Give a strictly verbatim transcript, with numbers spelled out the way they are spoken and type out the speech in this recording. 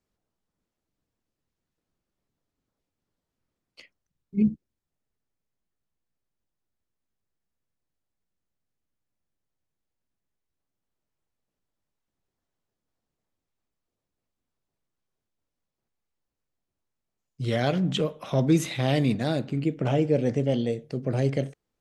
यार जो हॉबीज है नहीं ना, क्योंकि पढ़ाई कर रहे थे पहले, तो पढ़ाई कर